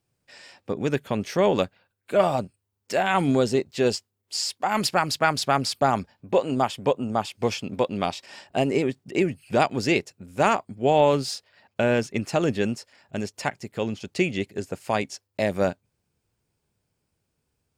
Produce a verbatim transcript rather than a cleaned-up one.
But with a controller, god damn, was it just spam, spam, spam, spam, spam, button mash, button mash, button, button mash. And it was, it was, that was it. That was as intelligent and as tactical and strategic as the fights ever